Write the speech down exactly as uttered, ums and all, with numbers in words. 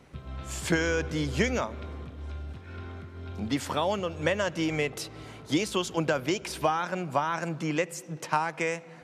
Für die Jünger, die Frauen und Männer, die mit Jesus unterwegs waren, waren die letzten Tage